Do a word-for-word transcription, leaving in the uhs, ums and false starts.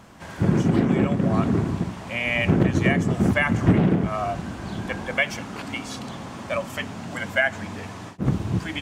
which we really don't want, and there's the actual factory uh, dimension piece that'll fit where the factory did.